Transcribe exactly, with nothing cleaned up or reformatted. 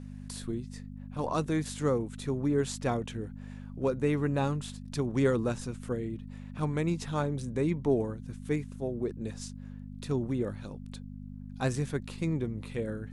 Sweet, how others strove till we are stouter, what they renounced till we are less afraid, how many times they bore the faithful witness till we are helped, as if a kingdom cared